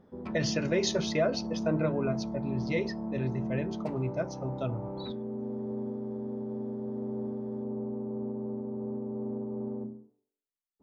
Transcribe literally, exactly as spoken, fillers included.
Els serveis socials estan regulats per les lleis de les diferents comunitats autònomes.